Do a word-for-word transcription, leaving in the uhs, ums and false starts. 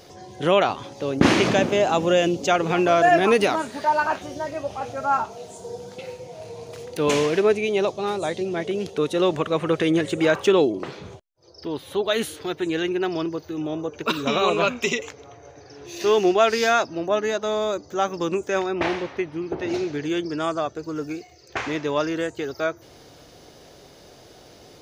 रोड़ा तो पे आबुरेन चार भांडार मैनेजर तो अड़ी मज गे लाइटिंग माइटिंग तो चलो भोटका फोटो टे नेल चिबिया चलो तो सो गाइस मैं पे नेलिन कना मोमबत्ती मोमबत्ती को लगा मोमबत्ती तो मोबाइल रिया मोबाइल रिया तो प्लाग बनू ते मोमबत्ती जुल कते इन वीडियो बनादा आपे को लगी ने दिवाली रे चेलका